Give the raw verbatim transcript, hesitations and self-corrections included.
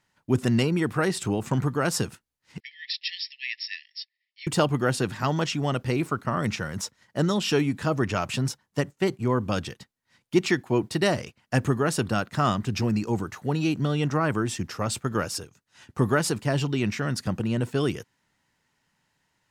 with the Name Your Price tool from Progressive. It works just the way it sounds. You tell Progressive how much you want to pay for car insurance, and they'll show you coverage options that fit your budget. Get your quote today at Progressive dot com to join the over twenty-eight million drivers who trust Progressive. Progressive Casualty Insurance Company and Affiliates.